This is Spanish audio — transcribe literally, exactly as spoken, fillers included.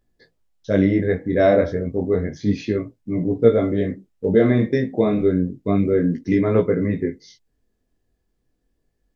salir, respirar, hacer un poco de ejercicio. Nos gusta también, obviamente cuando el, cuando el clima lo permite.